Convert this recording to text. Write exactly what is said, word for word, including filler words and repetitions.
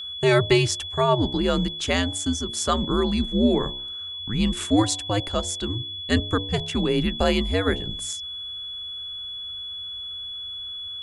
They are based probably on the chances of some early war, reinforced by custom and perpetuated by inheritance.